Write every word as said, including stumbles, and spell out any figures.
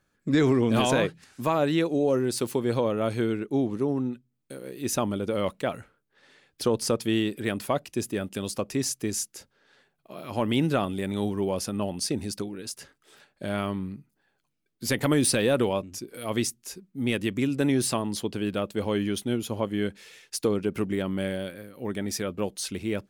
Det oron ja, i sig. Varje år så får vi höra hur oron i samhället ökar. Trots att vi rent faktiskt egentligen och statistiskt har mindre anledning att oroa sig än någonsin historiskt. Um, sen kan man ju säga då att ja visst, mediebilden är ju sann så tillvida att vi har ju just nu så har vi ju större problem med organiserad brottslighet